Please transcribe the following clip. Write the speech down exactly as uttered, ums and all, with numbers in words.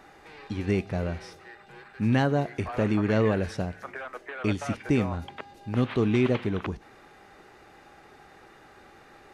y décadas. Nada está librado al azar. El sistema no tolera que lo cuestionen.